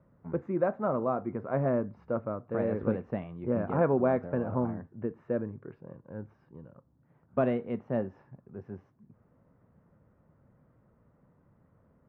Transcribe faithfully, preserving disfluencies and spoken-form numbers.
But see, that's not a lot because I had stuff out there. Right, that's like, what it's saying. You yeah, can get I have a wax pen at home higher. That's seventy percent. That's, you know. But it, it says, this is